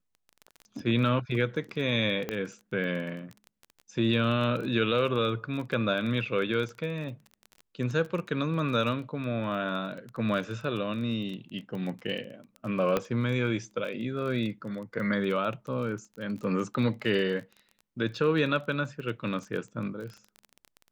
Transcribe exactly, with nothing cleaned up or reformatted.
Sí, no, fíjate que, este, sí, yo, yo la verdad como que andaba en mi rollo, es que, quién sabe por qué nos mandaron como a, como a ese salón y, y como que andaba así medio distraído y como que medio harto, este, entonces como que, de hecho, bien apenas si reconocí a este Andrés.